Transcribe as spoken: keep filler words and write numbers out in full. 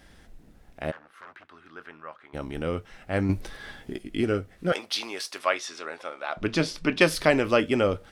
um, from people who live in Rockingham, you know, um, you know, not ingenious devices or anything like that, but just, but just kind of like, you know,